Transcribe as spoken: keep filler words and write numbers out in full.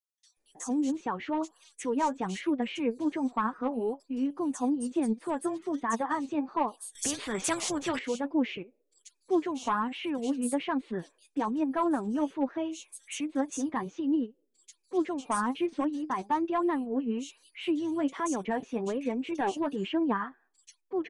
同名小说主要讲述的是顾仲华和吴于共同一件错综复杂的案件后，彼此相互救赎的故事。顾仲华是吴于的上司，表面高冷又腹黑，实则情感细腻。顾仲华之所以百般刁难吴于，是因为他有着鲜为人知的卧底生涯。顾